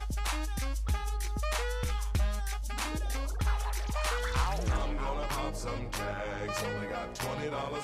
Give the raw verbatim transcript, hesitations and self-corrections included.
I'm gonna pop some tags, only got twenty dollars